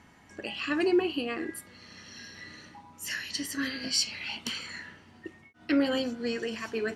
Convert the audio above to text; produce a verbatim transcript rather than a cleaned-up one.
but I have it in my hands, so I just wanted to share it. I'm really, really happy with